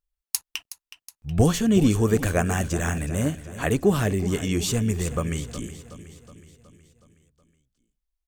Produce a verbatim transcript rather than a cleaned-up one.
Mboco nĩ irio ihũthĩkaga na njĩra nene harĩ kũharĩria irio cia mĩthemba mĩingĩ.